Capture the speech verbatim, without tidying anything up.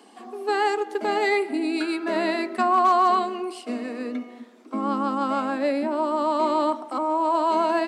Werd wij met kansjen, ai, ai.